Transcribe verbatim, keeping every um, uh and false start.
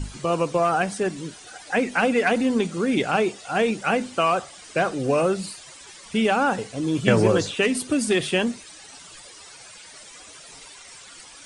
blah, blah, blah. I said, I, I, I didn't agree. I, I, I thought that was P I. I mean, he's yeah, in a chase position.